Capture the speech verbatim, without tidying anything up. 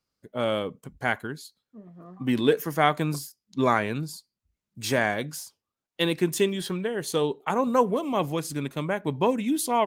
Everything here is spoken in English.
uh, Packers, mm-hmm. be lit for Falcons, Lions, Jags, and it continues from there. So I don't know when my voice is going to come back, but Bodie, you saw